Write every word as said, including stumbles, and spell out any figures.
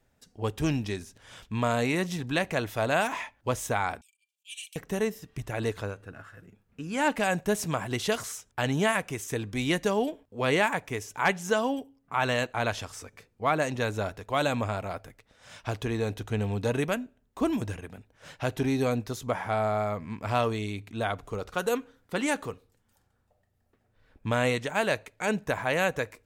وتنجز ما يجلب لك الفلاح والسعادة، تكترث بتعليقات الآخرين. إياك أن تسمح لشخص أن يعكس سلبيته ويعكس عجزه على على شخصك وعلى إنجازاتك وعلى مهاراتك. هل تريد أن تكون مدربا؟ كن مدربا. هل تريد أن تصبح هاوي لاعب كرة قدم؟ فليكن. ما يجعلك أنت حياتك